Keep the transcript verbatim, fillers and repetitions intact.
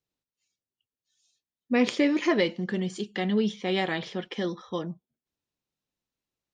Mae'r llyfr hefyd yn cynnwys ugain o weithiau eraill o'r cylch hwn.